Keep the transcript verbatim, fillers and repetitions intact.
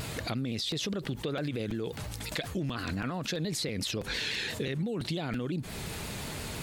ammessi, e soprattutto a livello umana, no? Cioè nel senso, eh, molti hanno rim-